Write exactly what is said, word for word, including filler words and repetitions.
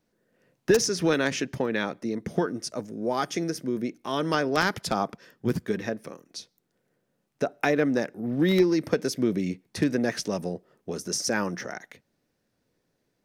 This is when I should point out the importance of watching this movie on my laptop with good headphones. The item that really put this movie to the next level was the soundtrack.